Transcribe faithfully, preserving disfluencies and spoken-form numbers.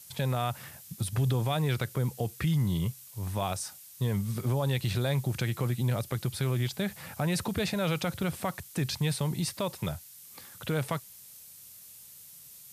na zbudowanie, że tak powiem, opinii w was, nie wiem, wywołanie jakichś lęków czy jakichkolwiek innych aspektów psychologicznych, a nie skupia się na rzeczach, które faktycznie są istotne, które faktycznie